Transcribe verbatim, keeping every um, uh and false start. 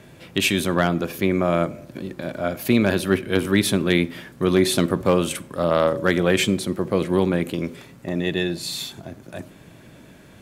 issues around the FEMA. Uh, FEMA has, re has recently released some proposed uh, regulations, some proposed rulemaking, and it is, I, I